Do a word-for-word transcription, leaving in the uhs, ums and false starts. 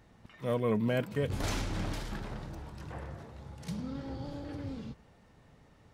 Got a little med kit.